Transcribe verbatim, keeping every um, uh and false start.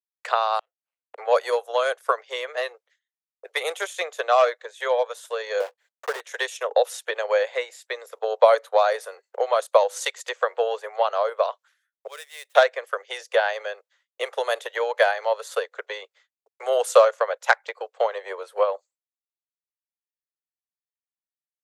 Khan and what you've learnt from him. And it'd be interesting to know, because you're obviously a pretty traditional off-spinner where he spins the ball both ways and almost bowls six different balls in one over. What have you taken from his game and implemented your game? Obviously, it could be more so from a tactical point of view as well.